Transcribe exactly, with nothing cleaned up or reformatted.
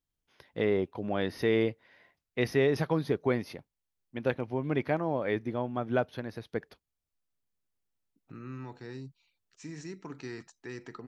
eh, como ese, ese, esa consecuencia. Mientras que el fútbol americano es, digamos, más lapso en ese aspecto. Mm, ok. Sí, sí, porque te, te